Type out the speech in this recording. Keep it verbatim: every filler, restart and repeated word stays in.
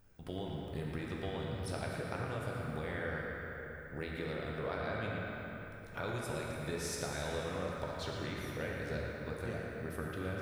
and breathable, and so I feel, I don't know if I can wear regular underwear. I mean, I always like this style of an boxer brief, right? Is that what they're yeah. referred to as?